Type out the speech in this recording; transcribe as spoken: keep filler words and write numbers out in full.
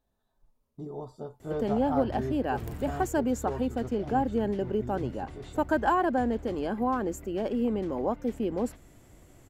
نتنياهو الأخيرة بحسب صحيفة الجارديان البريطانية. فقد أعرب نتنياهو عن استيائه من مواقف موسكو